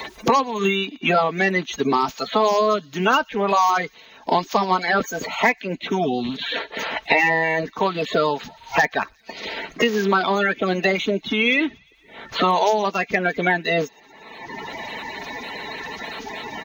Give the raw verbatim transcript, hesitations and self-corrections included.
probably you have managed the master. So do not rely on someone else's hacking tools and call yourself hacker. This is my own recommendation to you. So all what I can recommend is